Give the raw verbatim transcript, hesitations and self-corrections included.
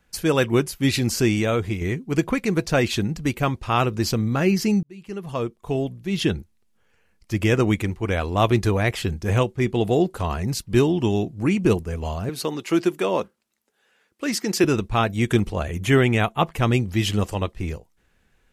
It's Phil Edwards, Vision C E O here, with a quick invitation to become part of this amazing beacon of hope called Vision. Together we can put our love into action to help people of all kinds build or rebuild their lives on the truth of God. Please consider the part you can play during our upcoming Vision-a-thon appeal.